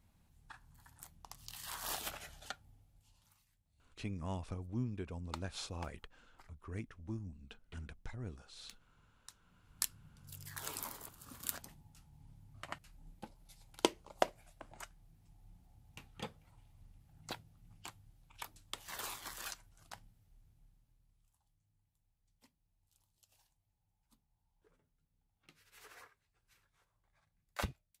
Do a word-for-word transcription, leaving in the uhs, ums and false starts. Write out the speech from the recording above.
King Arthur wounded on the left side, a great wound and perilous.